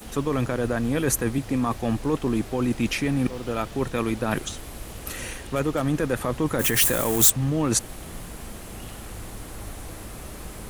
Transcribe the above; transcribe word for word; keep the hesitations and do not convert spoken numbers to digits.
Episodul în care Daniel este victima complotului politicienilor de la curtea lui Darius. Vă aduc aminte de faptul că aceștia au smuls